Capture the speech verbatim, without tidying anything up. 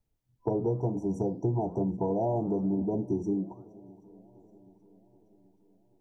Vuelve con su séptima temporada en dos mil veinticinco.